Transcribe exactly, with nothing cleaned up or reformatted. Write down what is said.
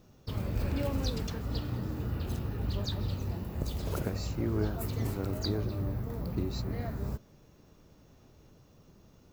Красивые зарубежные песни.